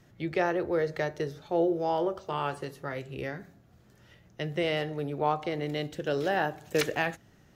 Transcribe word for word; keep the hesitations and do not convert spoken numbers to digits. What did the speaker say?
You got it where it's got this whole wall of closets right here. And then when you walk in and then to the left, there's actually